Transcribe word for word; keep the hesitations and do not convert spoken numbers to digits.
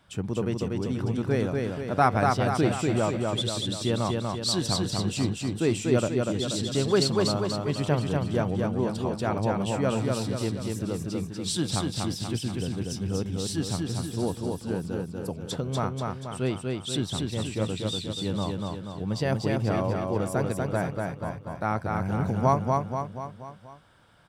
全部都被解读为利空就对了。那大盘现在最需要的就是时间哦，市场情绪最需要的也是时间。为什么呢？因为就像人一样，我们如果吵架的话，我们需要的是时间彼此冷静。市场其实就是人的集合体，市场是所有投资人的总称嘛。所以市场现在需要的是时间哦。我们现在回调过了三个礼拜，大家可能很恐慌。